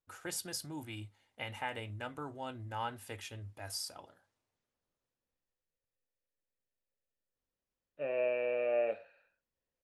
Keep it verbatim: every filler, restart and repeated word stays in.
Christmas movie and had a number one nonfiction bestseller? Uh,